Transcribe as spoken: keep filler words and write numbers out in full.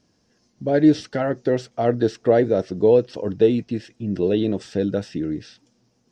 Various characters are described as gods or deities in the "Legend of Zelda" series.